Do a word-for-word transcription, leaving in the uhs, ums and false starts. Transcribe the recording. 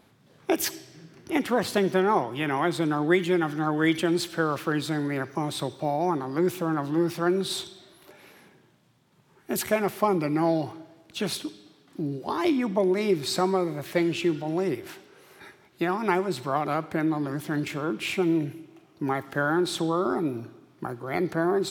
It's interesting to know, you know, as a Norwegian of Norwegians, paraphrasing the Apostle Paul, and a Lutheran of Lutherans, it's kind of fun to know just why you believe some of the things you believe. You know, and I was brought up in the Lutheran church, and my parents were, and my grandparents